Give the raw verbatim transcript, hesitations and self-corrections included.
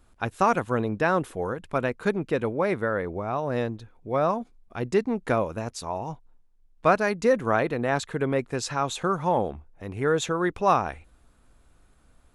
I thought of running down for it, but I couldn't get away very well, and, well, I didn't go, that's all. But I did write and ask her to make this house her home, and here is her reply.